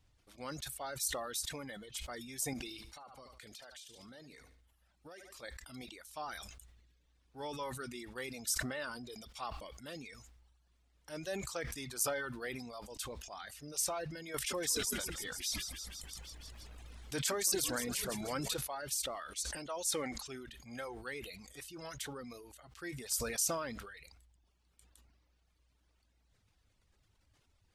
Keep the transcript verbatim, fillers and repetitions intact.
one to five stars to an image by using the pop-up contextual menu. Right-click a media file, roll over the Ratings command in the pop-up menu, and then click the desired rating level to apply from the side menu of choices that appears. The choices range from one to five stars and also include no rating if you want to remove a previously assigned rating.